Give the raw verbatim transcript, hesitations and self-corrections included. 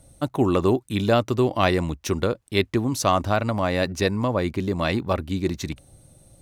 പിന്നാക്കമുള്ളതോ ഇല്ലാത്തതോ ആയ മുച്ചുണ്ട് ഏറ്റവും സാധാരണമായ ജന്മവൈകല്യമായി വർഗ്ഗീകരിച്ചിരിക്കുന്നു.